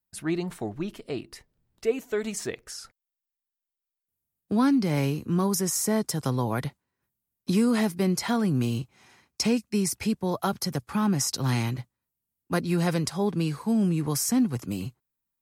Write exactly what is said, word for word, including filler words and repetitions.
Reading for week eight, day thirty-six. One day Moses said to the Lord, "You have been telling me, take these people up to the promised land, but you haven't told me whom you will send with me.